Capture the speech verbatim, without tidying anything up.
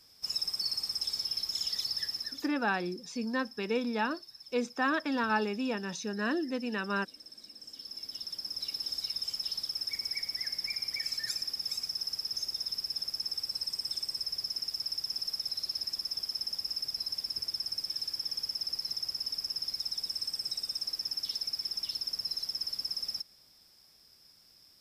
Un treball signat per ella està en la Galeria Nacional de Dinamarca.